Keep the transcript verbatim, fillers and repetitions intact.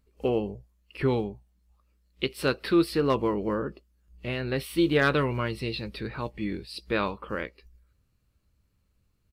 오, 교. It's a two-syllable word, and let's see the other romanization to help you spell correct.